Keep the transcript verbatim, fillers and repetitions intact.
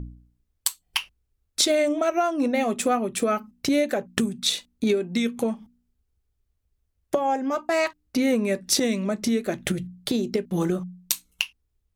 Ceng ma rangine ochwak ochwak tye ka tuc i odiko. Pol ma pek tye i nget ceng ma tye ka tuc ki ite polo.